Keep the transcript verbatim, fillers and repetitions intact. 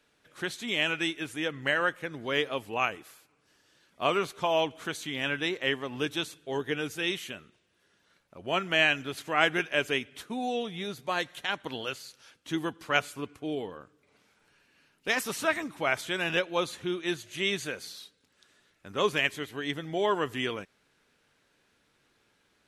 Christianity is the American way of life. Others called Christianity a religious organization. One man described it as a tool used by capitalists to repress the poor. They asked the second question, and it was, who is Jesus? And those answers were even more revealing.